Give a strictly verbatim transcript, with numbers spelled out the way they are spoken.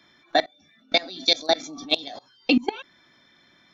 But Billy's just lettuce and tomato. Exactly.